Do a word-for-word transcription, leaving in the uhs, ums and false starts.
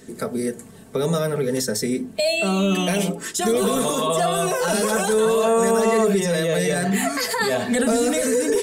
kabit. Pengembangan organisasi. Eh. Kan dulu. Aduh, namanya bicara apa ya? Ya. Enggak ada di sini.